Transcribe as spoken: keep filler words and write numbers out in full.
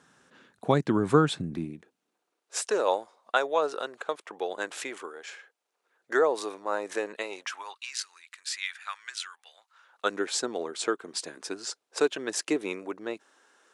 Quite the reverse indeed. Still, I was uncomfortable and feverish. Girls of my then age will easily conceive how miserable, under similar circumstances, such a misgiving would make.